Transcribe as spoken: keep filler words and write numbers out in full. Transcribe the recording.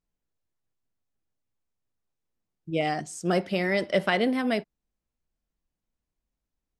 Yes, my parent, if I didn't have my